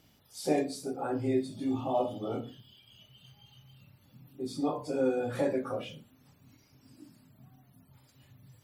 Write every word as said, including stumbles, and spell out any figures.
sense that I'm here to do hard work. It's not uh, cheder kosher.